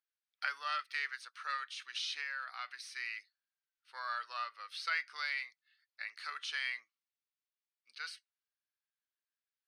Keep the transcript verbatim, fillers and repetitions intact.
I love David's approach. We share, obviously, for our love of cycling and coaching, and just